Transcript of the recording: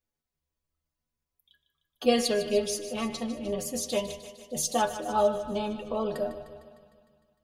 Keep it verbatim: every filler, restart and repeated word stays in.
Gezer gives Anton an assistant, a stuffed owl named Olga.